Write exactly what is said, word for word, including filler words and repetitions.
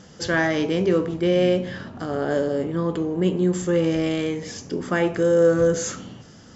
right then they will be there uh you know to make new friends to find girls